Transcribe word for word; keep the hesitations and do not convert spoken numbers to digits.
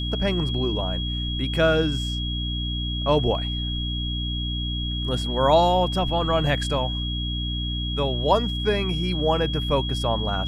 the Penguins' blue line because, oh boy. Listen, we're all tough on Ron Hextall. The one thing he wanted to focus on last